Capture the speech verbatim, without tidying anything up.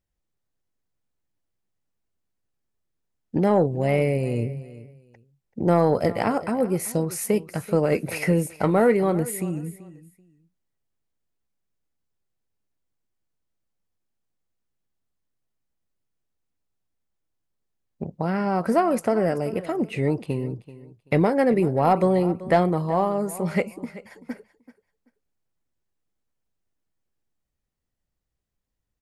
No way. No, and I I would get so sick, I feel like, because I'm already on the sea. Wow, because I always thought of that, like, if I'm drinking, am I gonna be wobbling down the halls? Like,